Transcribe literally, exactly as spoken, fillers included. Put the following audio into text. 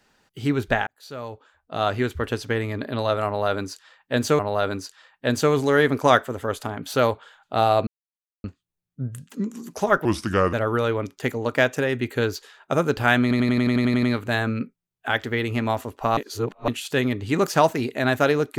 he was back. So uh, he was participating in, in eleven on elevens, and so on elevens, and so was Le'Raven Clark for the first time. So um, Clark was the guy that I really wanted to take a look at today, because I thought the timing of them activating him off of Pop is so interesting, and he looks healthy, and I thought he looked